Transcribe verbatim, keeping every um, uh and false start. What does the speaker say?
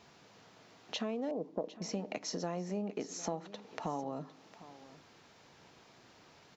China is practicing exercising its soft power.